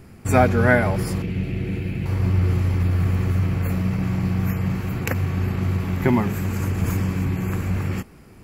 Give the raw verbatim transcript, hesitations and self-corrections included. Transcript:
inside your house. Come on.